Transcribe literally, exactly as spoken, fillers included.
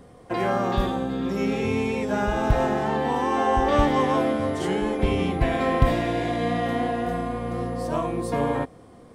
주님의 성소